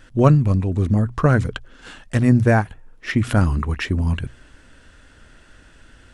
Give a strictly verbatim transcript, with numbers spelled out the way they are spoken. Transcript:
One bundle was marked private, and in that she found what she wanted.